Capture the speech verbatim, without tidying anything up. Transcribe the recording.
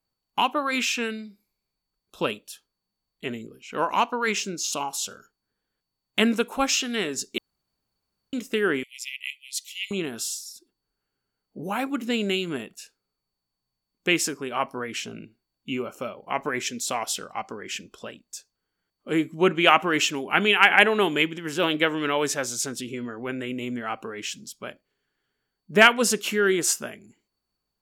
Operation Plate in English, or Operation Saucer. And the question is, in theory, is it, it was communists. Why would they name it basically Operation U F O, Operation Saucer, Operation Plate? It would be Operation... I mean, I, I don't know. Maybe the Brazilian government always has a sense of humor when they name their operations, but that was a curious thing.